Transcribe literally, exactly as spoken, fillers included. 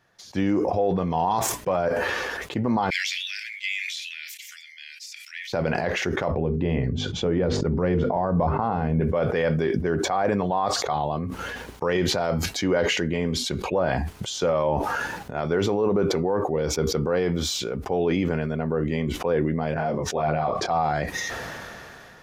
do hold them off, but keep in mind there's eleven games left for the Mets. The Braves have an extra couple of games. So yes, the Braves are behind, but they have the, they're tied in the loss column. Braves have two extra games to play. So uh, there's a little bit to work with. If the Braves pull even in the number of games played, we might have a flat out tie.